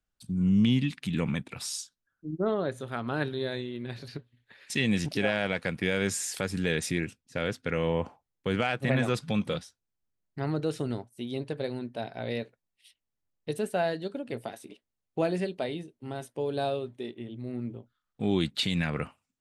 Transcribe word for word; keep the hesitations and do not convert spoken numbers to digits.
Mil kilómetros. No, eso jamás lo iba a adivinar. Sí, ni siquiera la cantidad es fácil de decir, ¿sabes? Pero pues va, tienes Bueno, dos puntos. vamos dos uno. Siguiente pregunta. A ver, esta está, yo creo que fácil. ¿Cuál es el país más poblado del mundo? Uy, China, bro.